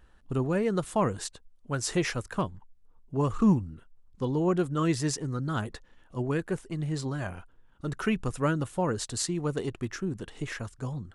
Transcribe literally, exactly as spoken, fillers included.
But away in the forest, whence Hish hath come, Wahoon, the lord of noises in the night, awaketh in his lair, and creepeth round the forest to see whether it be true that Hish hath gone.